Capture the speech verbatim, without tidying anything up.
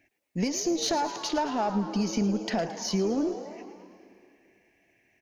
Wissenschaftler haben diese Mutation